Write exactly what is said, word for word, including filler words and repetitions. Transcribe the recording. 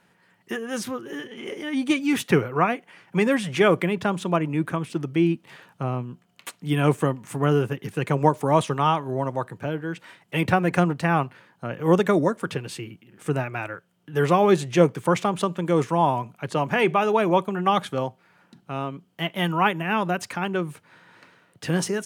This was, you get used to it, right? I mean, there's a joke. Anytime somebody new comes to the beat, um, you know, from, from whether they, if they come work for us or not, or one of our competitors, anytime they come to town, uh, or they go work for Tennessee, for that matter, there's always a joke. The first time something goes wrong, I tell them, hey, by the way, welcome to Knoxville. Um, and, and right now, that's kind of Tennessee. That's